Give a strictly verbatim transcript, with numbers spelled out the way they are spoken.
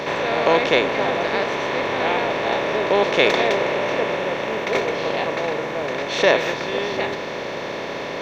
Okay. Okay. Chef.